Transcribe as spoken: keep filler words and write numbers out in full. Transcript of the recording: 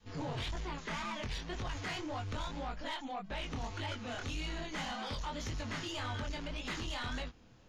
Cool, let's have fatter. That's why I say more, bump more, clap more, bass more, flavor. You know all the shit that we on. When I'm in the E on,